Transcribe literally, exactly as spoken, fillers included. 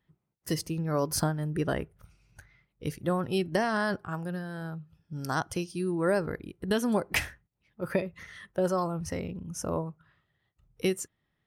fifteen-year-old son and be like, if you don't eat that, I'm gonna not take you wherever. It doesn't work. Okay? That's all I'm saying. So it's